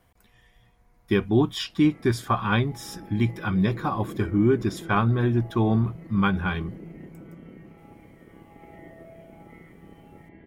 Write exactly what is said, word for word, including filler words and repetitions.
Der Bootssteg des Vereins liegt am Neckar auf der Höhe des Fernmeldeturm Mannheim.